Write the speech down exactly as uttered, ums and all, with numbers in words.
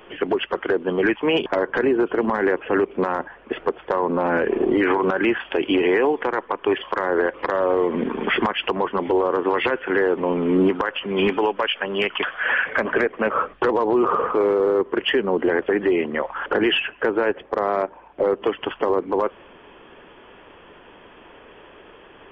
больш патрэбнымі людзьмі. Калі затрымалі абсалютна беспадстаўна і журналіста, і рыэлтара по той справе, пра шмат што можна было разважаць, але ну, не, бач, не было бачна ніякіх канкрэтных прававых э, прычынаў для гэтых дзеянняў. Калі ж казаць пра э, то, што стала адбывацца